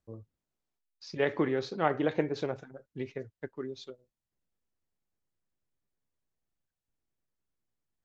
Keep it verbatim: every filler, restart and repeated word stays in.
Oh. Sí, es curioso. No, aquí la gente suele hacer ligero, es curioso.